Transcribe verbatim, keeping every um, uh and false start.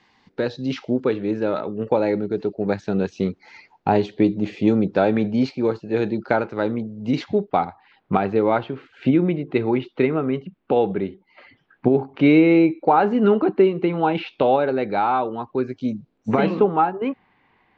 peço desculpa às vezes a algum colega meu que eu tô conversando assim a respeito de filme e tal, e me diz que gosta de terror, eu digo, cara, tu vai me desculpar, mas eu acho filme de terror extremamente pobre, porque quase nunca tem, tem uma história legal, uma coisa que vai Sim. somar nem